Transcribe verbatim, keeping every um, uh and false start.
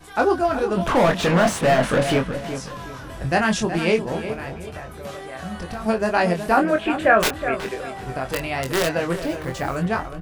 I will go into the porch and rest there for a few minutes, and then I shall be able, when I meet that girl again, to tell her that I had done what she chose me to do, without any idea that it would take her challenge up.